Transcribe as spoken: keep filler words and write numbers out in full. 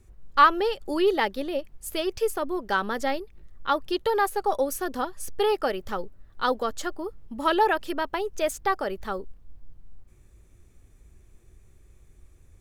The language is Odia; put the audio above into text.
ଆମେ ଉଇ ଲାଗିଲେ ସେଇଠି ସବୁ ଗାମାଜାଇନ୍ ଆଉ କୀଟନାଶକ ଔଷଧ ସ୍ପ୍ରେ କରିଥାଉ ଆଉ ଗଛକୁ ଭଲ ରଖିବା ପାଇଁ ଚେଷ୍ଟା କରିଥାଉ ।